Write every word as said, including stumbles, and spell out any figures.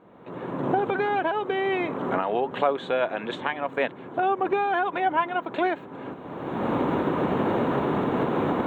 Oh my God, help me! And I walk closer and just hanging off the end. Oh my God, help me, I'm hanging off a cliff.